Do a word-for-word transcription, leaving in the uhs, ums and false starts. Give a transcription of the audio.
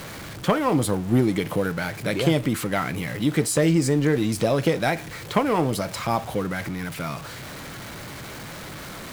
Tony Romo was a really good quarterback. That yeah. can't be forgotten here. You could say he's injured, he's delicate. That Tony Romo was a top quarterback in the N F L.